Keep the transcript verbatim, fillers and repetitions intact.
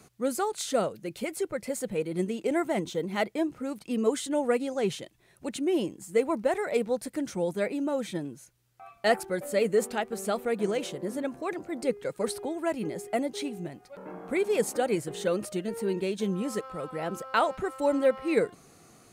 Results showed the kids who participated in the intervention had improved emotional regulation, which means they were better able to control their emotions. Experts say this type of self-regulation is an important predictor for school readiness and achievement. Previous studies have shown students who engage in music programs outperform their peers